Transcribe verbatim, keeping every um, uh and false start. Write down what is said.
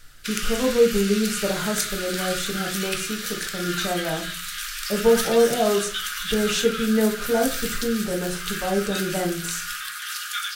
He probably believes that a husband and wife should have no secrets from each other. Above all else, there should be no cloud between them as to bygone events.